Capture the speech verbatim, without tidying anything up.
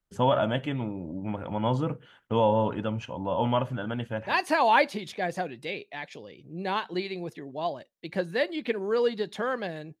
صور اماكن ومناظر اللي هو واو ايه ده ما شاء الله، اول ما اعرف ان المانيا فيها الحاجات. That's how I teach guys how to date actually, not leading with your wallet, because then you can really determine